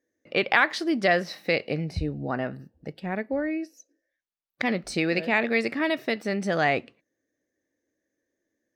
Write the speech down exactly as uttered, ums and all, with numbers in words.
It actually does fit into one of the categories. Kind of two of the categories. It kind of fits into like